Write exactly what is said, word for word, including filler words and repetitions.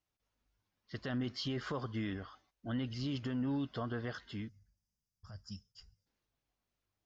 C'est un métier fort dur, on exige de nous tant de vertus, pratiques.